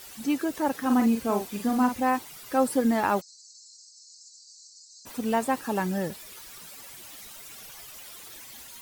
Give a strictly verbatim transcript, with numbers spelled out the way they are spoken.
दि गोथार खामानिफ्राव बिगोमाफ्रा गावसोरनो आवथुरला जाखालाङो।